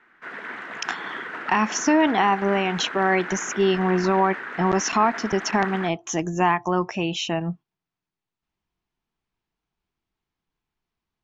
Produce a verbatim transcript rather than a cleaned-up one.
After an avalanche buried the skiing resort, it was hard to determine its exact location.